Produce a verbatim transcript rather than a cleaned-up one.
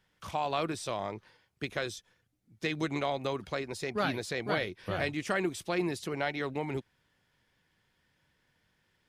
call out a song because they wouldn't all know to play it in the same right, key in the same right, way. Right. And you're trying to explain this to a ninety-year-old woman who